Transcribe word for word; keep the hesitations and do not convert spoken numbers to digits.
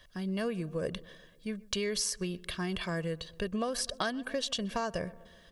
I know you would, you dear, sweet, kind-hearted, but most un-Christian father.